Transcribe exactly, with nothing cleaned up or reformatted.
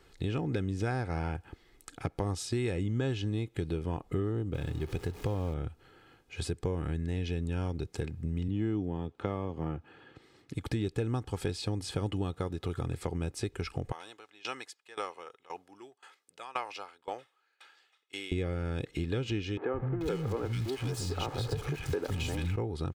Les gens ont de la misère à, à penser, à imaginer que devant eux, ben, il n'y a peut-être pas, euh, je sais pas, un ingénieur de tel milieu ou encore un... Écoutez, il y a tellement de professions différentes ou encore des trucs en informatique que je comprends rien. Bref, les gens m'expliquaient leur, leur boulot dans leur jargon. Et, euh, et là, j'ai, j'ai été un peu... Je me suis dit, ah, ben, est-ce que je fais la même chose? Hein?